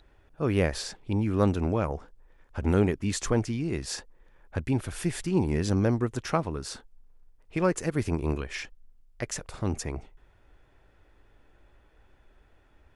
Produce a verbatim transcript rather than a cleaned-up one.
Oh yes, he knew London well, had known it these twenty years, had been for fifteen years a member of the Travellers. He liked everything English, except hunting.